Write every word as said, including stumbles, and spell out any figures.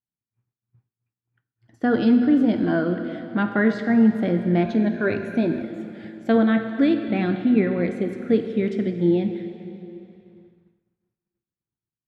So in present mode, my first screen says matching the correct sentence. So when I click down here where it says click here to begin,